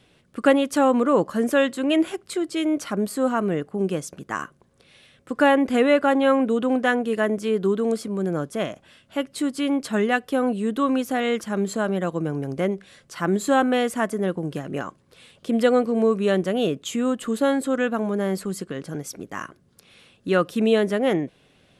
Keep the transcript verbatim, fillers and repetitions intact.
북한이 처음으로 건설 중인 핵추진 잠수함을 공개했습니다. 북한 대외관영 노동당 기관지 노동신문은 어제 핵추진 전략형 유도미사일 잠수함이라고 명명된 잠수함의 사진을 공개하며 김정은 국무위원장이 주요 조선소를 방문한 소식을 전했습니다. 이어 김 위원장은